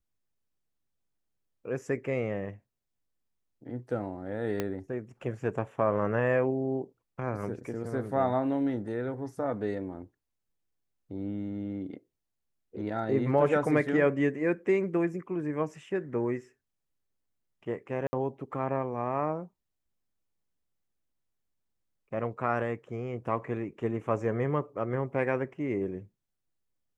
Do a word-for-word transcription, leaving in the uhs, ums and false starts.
Eu sei quem é. Então, é ele. Sei de quem você tá falando. É o. Caramba, Se, se esqueci o você nome dele. falar o nome dele, eu vou saber, mano. E, e E aí, tu mostra já como é que é o assistiu? dia a dia. Eu tenho dois, inclusive, eu assisti dois. Que, que era outro cara lá. Que era um carequinha e tal. Que ele, que ele fazia a mesma, a mesma pegada que ele.